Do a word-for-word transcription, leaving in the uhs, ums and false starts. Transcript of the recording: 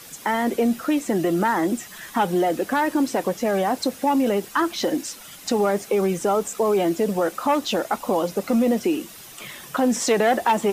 and increasing demand have led the CARICOM Secretariat to formulate actions towards a results-oriented work culture across the community. Considered as a